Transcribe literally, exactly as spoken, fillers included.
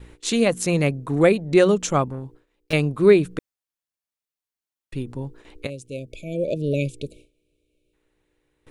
She had seen a great deal of trouble and grief people as their power of life declined.